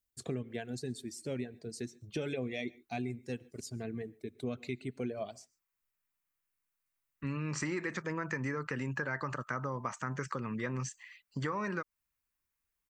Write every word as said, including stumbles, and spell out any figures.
colombianos en su historia, entonces yo le voy a ir al Inter personalmente. ¿Tú a qué equipo le vas? Mm, sí, de hecho tengo entendido que el Inter ha contratado bastantes colombianos. Yo en lo